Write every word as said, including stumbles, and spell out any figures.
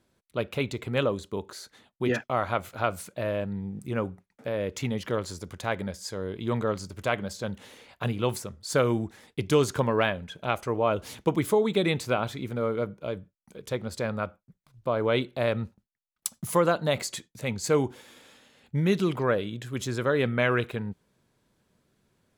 like Kate DiCamillo's books, which yeah. are have have um, you know uh, teenage girls as the protagonists or young girls as the protagonists, and and he loves them. So it does come around after a while. But before we get into that, even though I've, I've taken us down that byway, um, for that next thing, so middle grade, which is a very American